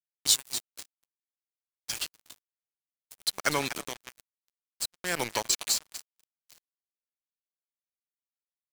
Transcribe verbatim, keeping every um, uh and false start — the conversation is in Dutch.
En dan, ja, dan dans ik.